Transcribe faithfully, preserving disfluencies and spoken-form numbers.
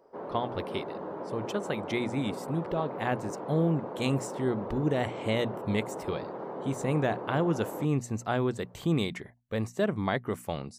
complicated. So just like Jay-Z, Snoop Dogg adds his own gangster Buddha head mix to it. He's saying that I was a fiend since I was a teenager, but instead of microphones,